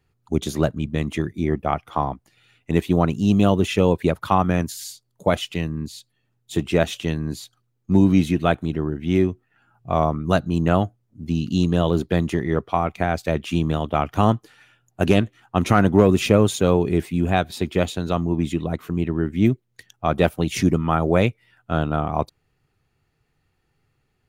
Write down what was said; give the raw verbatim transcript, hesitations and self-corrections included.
which is let me bend your ear dot com. And if you want to email the show, if you have comments, questions, suggestions, movies you'd like me to review, um, let me know. The email is bend your ear podcast at gmail dot com. Again, I'm trying to grow the show, so if you have suggestions on movies you'd like for me to review, uh, definitely shoot them my way, and uh, I'll